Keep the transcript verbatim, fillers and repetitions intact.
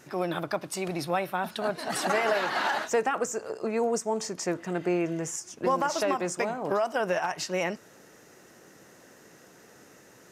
Go and have a cup of tea with his wife afterwards. It's really... So that was... You always wanted to kind of be in this, in well, this showbiz world? Well, that was my big brother that actually...